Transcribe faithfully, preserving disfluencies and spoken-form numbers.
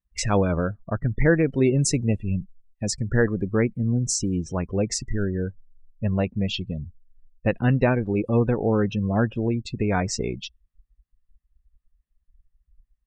however, are comparatively insignificant as compared with the great inland seas like Lake Superior and Lake Michigan, that undoubtedly owe their origin largely to the Ice Age.